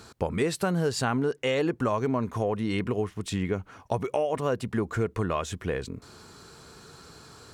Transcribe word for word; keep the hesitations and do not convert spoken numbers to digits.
Borgmesteren havde samlet alle Blokkemon-kort i Æblerup's butikker og beordrede, at de blev kørt på lossepladsen.